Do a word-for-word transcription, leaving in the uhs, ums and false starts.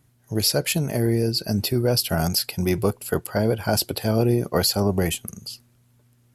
Reception areas and two restaurants can be booked for private hospitality or celebrations.